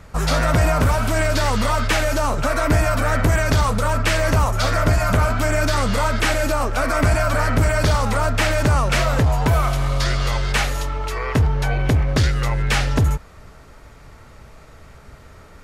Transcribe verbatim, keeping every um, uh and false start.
Это меня брат передал, брат передал. Это меня брат передал, брат передал. Это меня брат передал, брат передал. Это меня брат передал, брат передал.